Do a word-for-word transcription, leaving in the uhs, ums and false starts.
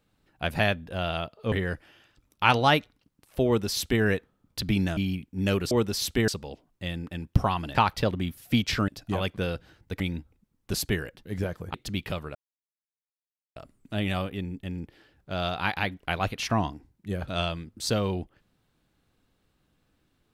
I've had uh, over here. I like for the spirit to be, no be noticeable, for the spirit and and prominent. Cocktail to be featuring. Yep. I like the the the spirit exactly to be covered up. Uh, you know, in and uh, I, I I like it strong. Yeah. Um. So.